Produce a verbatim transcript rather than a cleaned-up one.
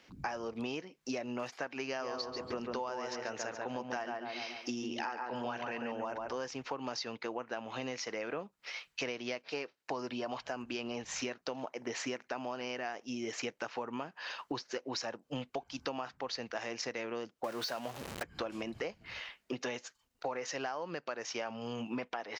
a dormir y a no estar ligados de pronto a descansar como tal y a como a renovar toda esa información que guardamos en el cerebro, creería que podríamos también en cierto, de cierta manera y de cierta forma usted, usar un poquito más porcentaje del cerebro del cual usamos actualmente. Entonces, por ese lado me parecía me, pare,